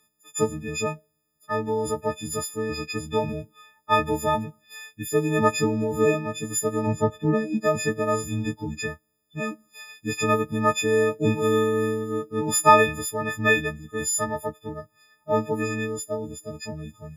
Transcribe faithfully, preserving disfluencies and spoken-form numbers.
co wybierze, albo zapłacić za swoje rzeczy w domu, albo wam. Jeżeli nie macie umowy, macie wystawioną fakturę i tam się teraz windykujcie. Nie? Jeszcze nawet nie macie um, yy, ustaleń wysłanych mailem, tylko jest sama faktura. A on powie, że nie zostało dostarczone i koniec.